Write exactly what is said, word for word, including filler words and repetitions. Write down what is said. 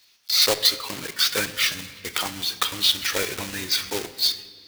Subsequent extension becomes concentrated on these thoughts.